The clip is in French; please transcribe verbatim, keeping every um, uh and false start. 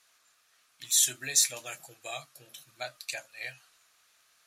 Il se blesse lors d'un combat contre Matt Garner.